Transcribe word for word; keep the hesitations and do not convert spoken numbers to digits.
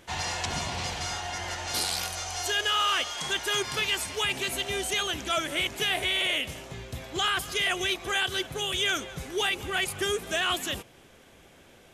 Tonight, the two biggest wankers in New Zealand go head-to-head. Last year, we proudly brought you Wank Race two thousand.